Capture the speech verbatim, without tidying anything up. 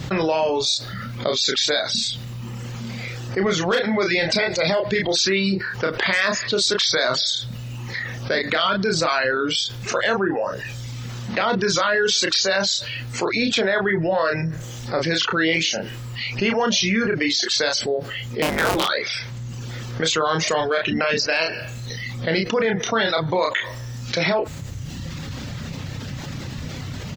Laws of Success. It was written with the intent to help people see the path to success that God desires for everyone. God desires success for each and every one of His creation. He wants you to be successful in your life. Mister Armstrong recognized that, and he put in print a book to help